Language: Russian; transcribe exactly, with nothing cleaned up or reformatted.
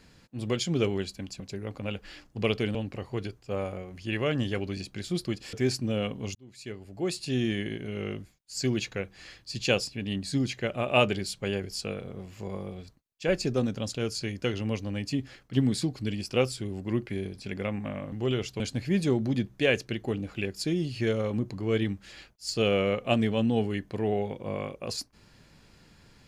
С большим удовольствием. В телеграм-канале «Лаборатория». Он проходит а, в Ереване, я буду здесь присутствовать. Соответственно, жду всех в гости. Ссылочка сейчас, вернее, не ссылочка, а адрес появится в чате данной трансляции. И также можно найти прямую ссылку на регистрацию в группе Telegram. Более что, в наших видео будет пять прикольных лекций. Мы поговорим с Анной Ивановой про